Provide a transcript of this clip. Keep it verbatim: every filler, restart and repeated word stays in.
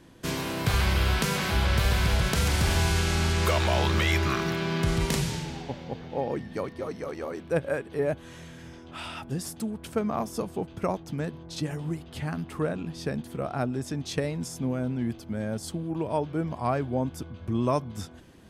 Oi, oi, oi, oi, oi, det her er det er stort for meg altså å få prate med Jerry Cantrell, kjent fra Alice in Chains. Nå er han ut med soloalbum I Want Blood.